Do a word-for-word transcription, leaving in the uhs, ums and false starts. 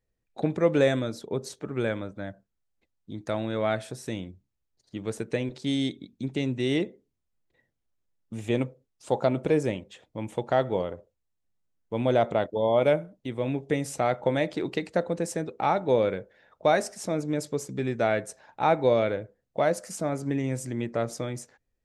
com problemas, outros problemas, né? Então eu acho assim que você tem que entender, vivendo, focar no presente. Vamos focar agora. Vamos olhar para agora e vamos pensar como é que o que está acontecendo agora. Quais que são as minhas possibilidades agora? Quais que são as minhas limitações